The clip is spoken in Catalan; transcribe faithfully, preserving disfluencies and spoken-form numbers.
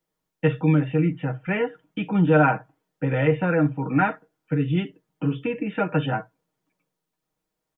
Es comercialitza fresc i congelat, per a ésser enfornat, fregit, rostit i saltejat.